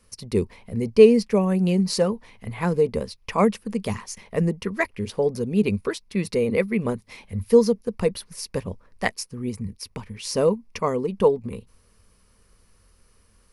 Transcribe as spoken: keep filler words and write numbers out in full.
to do, and the day's drawing in so, and how they does charge for the gas, and the directors holds a meeting first Tuesday in every month, and fills up the pipes with spittle. That's the reason it sputters so, Charlie told me.